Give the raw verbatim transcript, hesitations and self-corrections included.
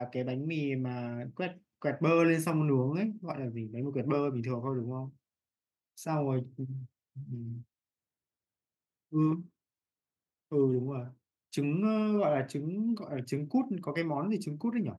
cái bánh mì mà quét quẹt bơ lên xong nướng ấy, gọi là gì, bánh mì quẹt bơ bình thường thôi đúng không? Xong rồi ừ, ừ, ừ đúng rồi. Trứng ờ, gọi là trứng gọi là trứng cút, có cái món gì trứng cút đấy nhỉ?